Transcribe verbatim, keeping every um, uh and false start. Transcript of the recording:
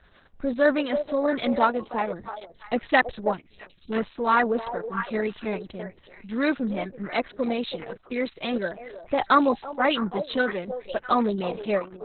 Preserving a sullen and dogged silence, except once, when a sly whisper from Harry Carrington drew from him an exclamation of fierce anger that almost frightened the children, but only made Harry